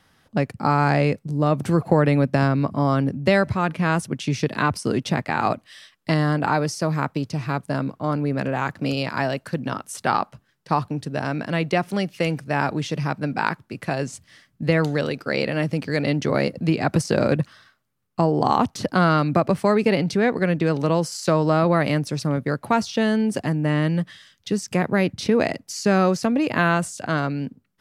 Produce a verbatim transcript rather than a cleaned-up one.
Like, I loved recording with them on their podcast, which you should absolutely check out. And I was so happy to have them on We Met at Acme. I like could not stop talking to them. And I definitely think that we should have them back because they're really great. And I think you're going to enjoy the episode a lot. Um, but before we get into it, we're going to do a little solo where I answer some of your questions and then just get right to it. So somebody asked, um,